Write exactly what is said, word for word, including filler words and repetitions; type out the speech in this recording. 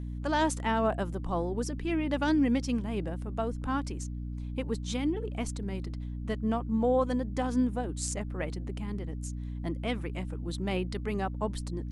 The last hour of the poll was a period of unremitting labour for both parties. It was generally estimated that not more than a dozen votes separated the candidates, and every effort was made to bring up obstinate